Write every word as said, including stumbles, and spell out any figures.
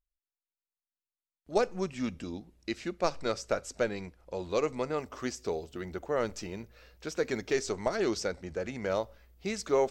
What would you do if your partner starts spending a lot of money on crystals during the quarantine? Just like in the case of Mario who sent me that email, his girlfriend